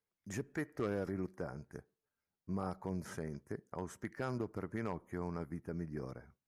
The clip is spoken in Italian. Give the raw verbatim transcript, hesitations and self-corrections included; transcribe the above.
Geppetto è riluttante, ma acconsente, auspicando per Pinocchio una vita migliore.